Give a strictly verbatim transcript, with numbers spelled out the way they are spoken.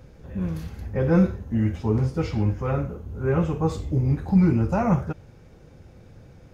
Mm. Er det en utfordrende situasjon for en, det er en såpass ung kommune dette her da?